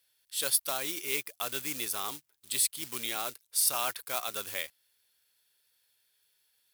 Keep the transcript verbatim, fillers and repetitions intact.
شصتائی ایک عددی نظام جس کی بنیاد ساٹھ کا عدد ہے۔